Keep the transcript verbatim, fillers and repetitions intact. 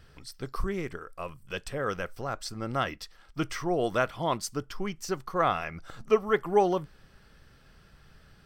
the creator of The Terror That Flaps in the Night, the troll that haunts the tweets of crime, the Rickroll of